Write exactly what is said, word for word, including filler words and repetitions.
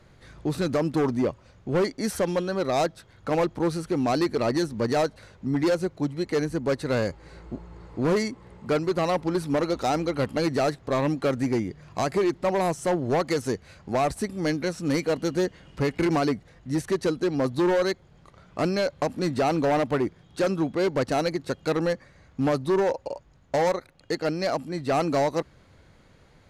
उसने दम तोड़ दिया। वही इस संबंध में राज कमल प्रोसेस के मालिक राजेश बजाज मीडिया से कुछ भी कहने से बच रहे हैं। वही गंडवी थाना पुलिस मर्ग कायम कर घटना की जांच प्रारंभ कर दी गई है। आखिर इतना बड़ा हादसा हुआ कैसे? वार्षिक मेंटेनेंस नहीं करते थे फैक्ट्री मालिक, जिसके चलते मजदूर और एक अन्य अपनी जान गंवाना पड़ी। चंद रुपए बचाने के चक्कर में मजदूरों और एक अन्य अपनी जान गंवाकर